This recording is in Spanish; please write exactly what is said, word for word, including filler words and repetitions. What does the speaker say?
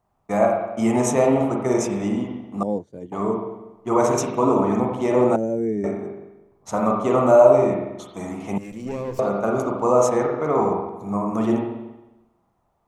Ya, y en ese año fue que decidí, no, o sea, yo, yo voy a ser psicólogo, yo no quiero nada de, o sea, no quiero nada de, pues, de ingeniería, o sea, tal vez lo puedo hacer, pero no, no,